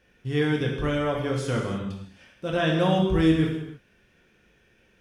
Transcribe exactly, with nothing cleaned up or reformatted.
Hear the prayer of your servant, that I know pray